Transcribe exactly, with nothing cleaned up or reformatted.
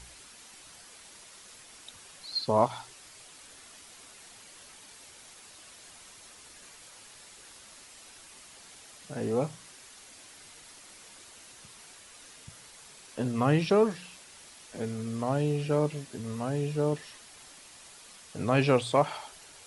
صح. ايوه. النيجر النيجر النيجر النيجر صح.